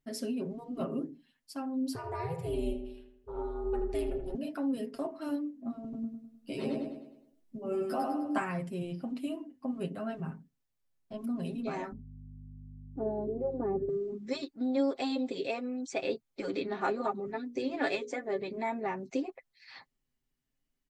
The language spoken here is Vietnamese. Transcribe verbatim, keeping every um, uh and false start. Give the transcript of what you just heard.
để sử dụng ngôn ngữ. Xong sau đấy thì ờ, mình tìm được những cái công việc tốt hơn. Ờ, kiểu người có tài thì không thiếu công việc đâu em ạ. Em có nghĩ như vậy Dạ. không? Ờ, nhưng mà ví như em thì em sẽ dự định là họ du học một năm tiếng rồi em sẽ về Việt Nam làm tiếp.